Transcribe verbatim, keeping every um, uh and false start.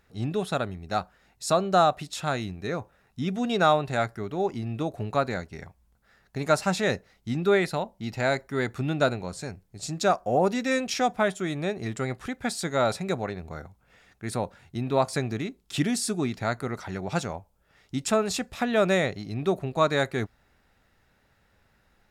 인도 사람입니다. 선다 피차이인데요. 이분이 나온 대학교도 인도 공과대학이에요. 그러니까 사실 인도에서 이 대학교에 붙는다는 것은 진짜 어디든 취업할 수 있는 일종의 프리패스가 생겨버리는 거예요. 그래서 인도 학생들이 기를 쓰고 이 대학교를 가려고 하죠. 이천십팔 년에 이 인도 공과대학교에